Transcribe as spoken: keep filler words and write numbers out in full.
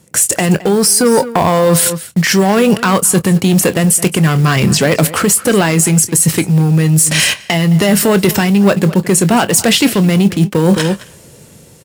and also of drawing out certain themes that then stick in our minds, right? Of crystallizing specific moments and therefore defining what the book is about, especially for many people.